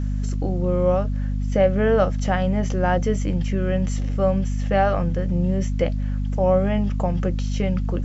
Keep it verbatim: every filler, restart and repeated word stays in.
Overall, several of China's largest insurance firms fell on the news that foreign competition could